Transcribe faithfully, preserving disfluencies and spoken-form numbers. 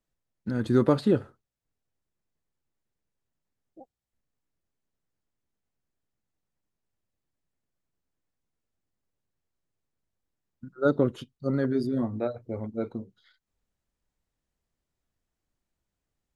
Ah, tu dois partir. D'accord, tu en as besoin. D'accord, d'accord.